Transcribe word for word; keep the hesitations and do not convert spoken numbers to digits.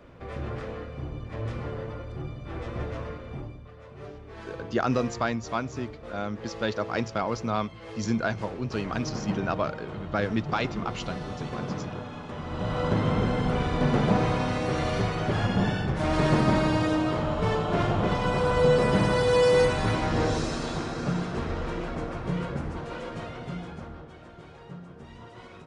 Die anderen zweiundzwanzig, äh, bis vielleicht auf ein, zwei Ausnahmen, die sind einfach unter ihm anzusiedeln, aber äh, bei, mit weitem Abstand unter ihm anzusiedeln.